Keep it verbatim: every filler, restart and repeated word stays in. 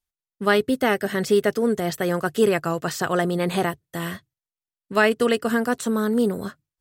Vai pitääkö hän siitä tunteesta, jonka kirjakaupassa oleminen herättää? Vai tuliko hän katsomaan minua?